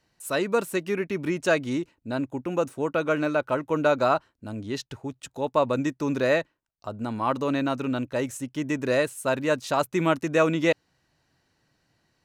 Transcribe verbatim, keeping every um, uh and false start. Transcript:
Cyber security ಬ್ರೀಚಾಗಿ ನನ್ ಕುಟುಂಬದ್ ಫೋಟೋಗಳ್ನೆಲ್ಲ ಕಳ್ಕೊಂಡಾಗ ನಂಗ್ ಎಷ್ಟ್ ಹುಚ್ಚ್ ಕೋಪ ಬಂದಿತ್ತೂಂದ್ರೆ ಅದ್ನ ಮಾಡ್ದೋನೇನಾದ್ರೂ ನನ್ ಕೈಗ್ ಸಿಕ್ಕಿದ್ದಿದ್ರೆ ಸರ್ಯಾದ್ ಶಾಸ್ತಿ ಮಾಡ್ತಿದ್ದೆ ಅವ್ನಿಗೆ.